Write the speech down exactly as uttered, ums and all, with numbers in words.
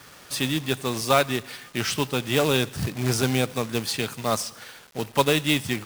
сидит где-то сзади и что-то делает незаметно для всех нас. Вот подойдите